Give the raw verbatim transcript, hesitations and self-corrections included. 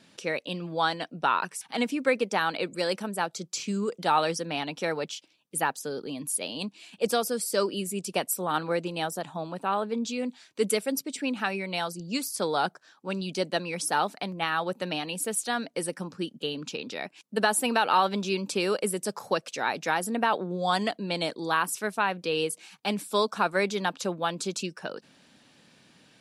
in one box. And if you break it down, it really comes out to two dollars a manicure, which is absolutely insane. It's also so easy to get salon-worthy nails at home with Olive and June. The difference between how your nails used to look when you did them yourself and now with the Mani system is a complete game changer. The best thing about Olive and June too is it's a quick dry. Dries in about one minute, lasts for five days, and full coverage in up to one to two coats.